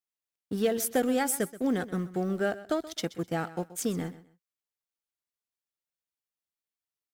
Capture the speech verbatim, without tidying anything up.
El stăruia să pună în pungă tot ce putea obține.